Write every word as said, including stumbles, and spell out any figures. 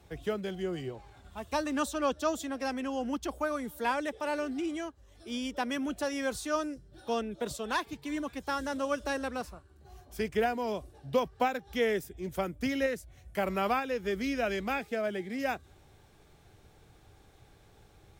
Región del Biobío. Alcalde, no solo show, sino que también hubo muchos juegos inflables para los niños y también mucha diversión con personajes que vimos que estaban dando vueltas en la plaza. Sí, creamos dos parques infantiles, carnavales de vida, de magia, de alegría.